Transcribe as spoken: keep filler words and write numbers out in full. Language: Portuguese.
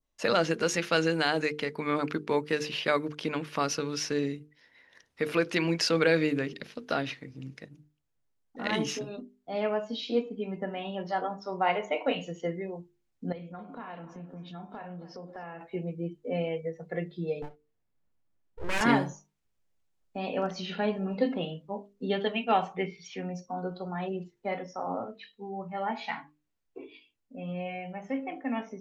Sei lá, você tá sem fazer nada e quer comer uma pipoca e assistir algo que não faça você refletir muito sobre a vida. É fantástico aquilo, cara. É Ai, isso. sim. É, eu assisti esse filme também, ele já lançou várias sequências, você viu? Eles não param, simplesmente não param de soltar filme de- é, dessa franquia aí. Sim. Mas é, eu assisti faz muito tempo e eu também gosto desses filmes quando eu tô mais, quero só, tipo, relaxar. É, mas faz tempo que eu não assisto.